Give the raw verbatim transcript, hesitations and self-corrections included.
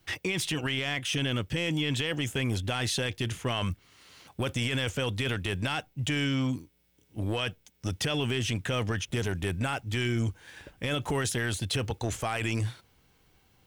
instant reaction and opinions. Everything is dissected from what the N F L did or did not do, what the television coverage did or did not do. And, of course, there's the typical fighting